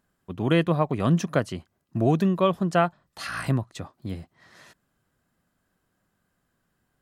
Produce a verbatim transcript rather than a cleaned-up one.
뭐 노래도 하고 연주까지 모든 걸 혼자 다 해먹죠. 예.